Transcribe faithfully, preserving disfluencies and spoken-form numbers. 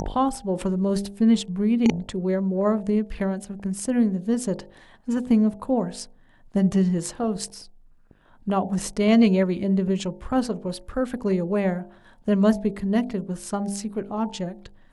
possible for the most finished breeding to wear more of the appearance of considering the visit as a thing of course than did his hosts. Notwithstanding every individual present was perfectly aware that it must be connected with some secret object